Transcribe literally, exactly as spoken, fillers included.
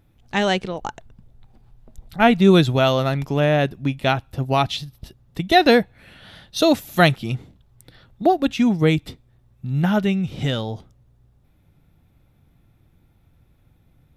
I like it a lot. I do as well, and I'm glad we got to watch it together. So, Frankie, what would you rate Notting Hill?